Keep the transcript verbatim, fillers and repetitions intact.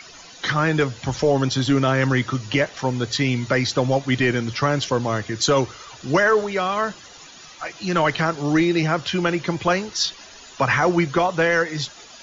kind of performances Unai Emery could get from the team based on what we did in the transfer market. So where we are, I, you know, I can't really have too many complaints, but how we've got there is